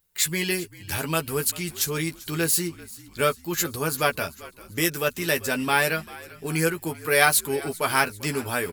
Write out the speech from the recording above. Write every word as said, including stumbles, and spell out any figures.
लक्ष्मीले धर्मध्वजकी छोरी तुलसी र कुशध्वजबाट वेदवतीलाई जन्माएर उनीहरूको प्रयासको उपहार दिनुभयो।